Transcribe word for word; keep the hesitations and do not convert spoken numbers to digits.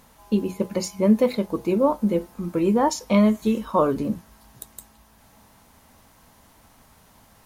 Y vicepresidente ejecutivo de Bridas Energy Holding.